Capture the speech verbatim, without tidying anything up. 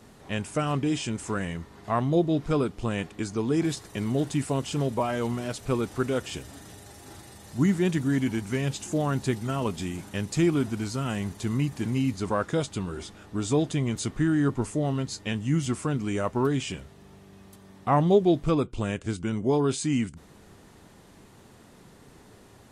and foundation frame, our mobile pellet plant is the latest in multifunctional biomass pellet production. We've integrated advanced foreign technology and tailored the design to meet the needs of our customers, resulting in superior performance and user-friendly operation. Our mobile pellet plant has been well received